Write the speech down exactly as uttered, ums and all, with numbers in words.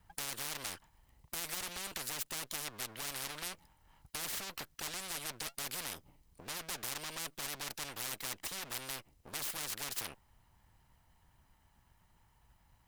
आधारमा एगरमोन्ट जस्ता केही विद्वानहरूले अशोक कलिङ्ग युद्ध अघि नै बौद्ध धर्ममा परिवर्तन भएका थिए भन्ने विश्वास गर्छन्।